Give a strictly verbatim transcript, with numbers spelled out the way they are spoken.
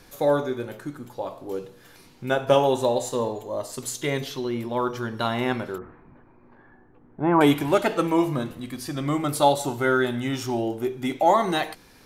farther than a cuckoo clock would. And that bellow is also uh, substantially larger in diameter. Anyway, you can look at the movement. You can see the movement's also very unusual. The, the arm neck